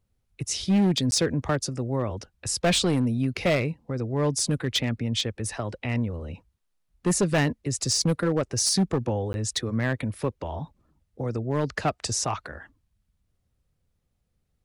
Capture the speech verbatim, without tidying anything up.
It's huge in certain parts of the world, especially in the U K, where the World Snooker Championship is held annually. This event is to snooker what the Super Bowl is to American football, or the World Cup to soccer.